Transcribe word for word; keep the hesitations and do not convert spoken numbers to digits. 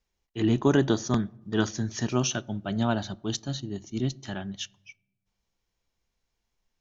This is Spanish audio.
El eco retozón de los cencerros acompañaba las apuestas y decires charanescos.